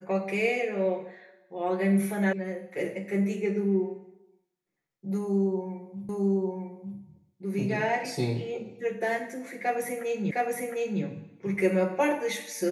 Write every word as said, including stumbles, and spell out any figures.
qualquer ou ou alguém me falar na ca a cantiga do do do do Do vigário sim. e entretanto ficava sem dinheiro nenhum, ficava sem dinheiro nenhum, porque a maior parte das pessoas